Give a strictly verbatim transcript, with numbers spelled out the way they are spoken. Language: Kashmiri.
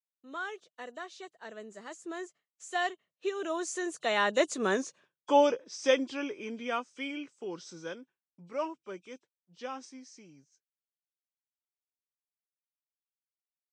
मार्च ارداہ شیتھ اروَنزاہ ہَس منٛز سر ہیو روز سٕنٛز قیادت منٛز کوٚر سینٹرل انڈیا فیلڈ فورسزن برونٛہہ پٔکِتھ جھانسی سیز۔